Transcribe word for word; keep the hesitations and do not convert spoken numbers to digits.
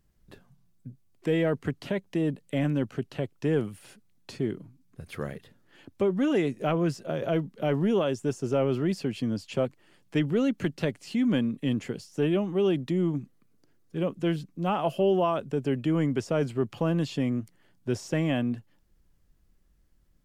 They are protected and they're protective too. That's right. But really, I was I, I, I realized this as I was researching this, Chuck. They really protect human interests. They don't really do. They don't. There's not a whole lot that they're doing besides replenishing the sand.